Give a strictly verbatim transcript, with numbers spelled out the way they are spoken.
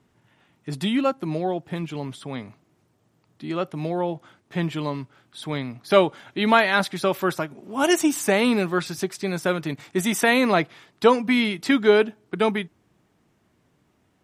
is, do you let the moral pendulum swing? Do you let the moral pendulum swing? So you might ask yourself first, like, what is he saying in verses sixteen and seventeen? Is he saying, like, don't be too good, but don't be